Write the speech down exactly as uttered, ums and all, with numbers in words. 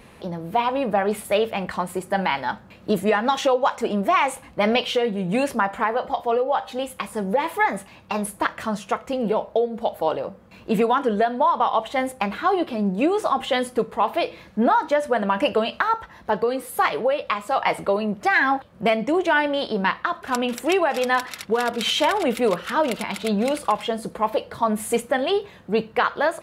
in a very, very safe and consistent manner. If you are not sure what to invest, then make sure you use my private portfolio watchlist as a reference and start constructing your own portfolio. If you want to learn more about options and how you can use options to profit not just when the market going up, but going sideways as well as going down, then do join me in my upcoming free webinar where I'll be sharing with you how you can actually use options to profit consistently regardless